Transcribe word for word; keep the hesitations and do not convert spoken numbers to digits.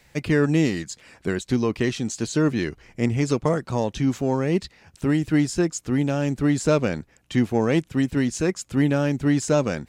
care needs. There's two locations to serve you. In Hazel Park, call two four eight, three three six, three nine three seven, two four eight, three three six, three nine three seven.